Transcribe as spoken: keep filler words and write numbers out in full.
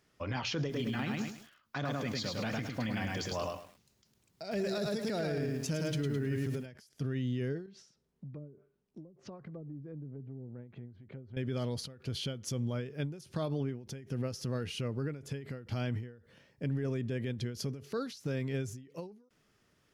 Now, should they be ninth? I don't, I don't think, think so, but I think twenty-ninth is low. I, I think I tend to agree for the next three years, but let's talk about these individual rankings because maybe that'll start to shed some light. And this probably will take the rest of our show. We're going to take our time here and really dig into it. So the first thing is the over